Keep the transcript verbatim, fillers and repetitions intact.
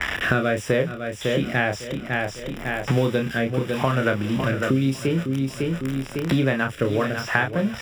Have I said? Have I said? She asked. He asked. He asked. More than I could honorably and truly say. Truly say. Truly say. Even after what has happened.